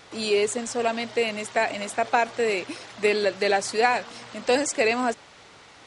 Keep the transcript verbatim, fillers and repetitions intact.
y es en solamente en esta, en esta parte de, de, la, de la ciudad. Entonces queremos hacer